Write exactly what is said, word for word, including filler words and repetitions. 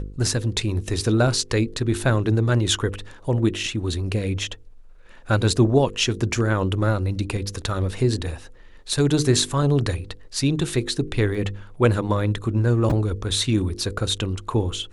The seventeenth is the last date to be found in the manuscript on which she was engaged. And as the watch of the drowned man indicates the time of his death, so does this final date seem to fix the period when her mind could no longer pursue its accustomed course.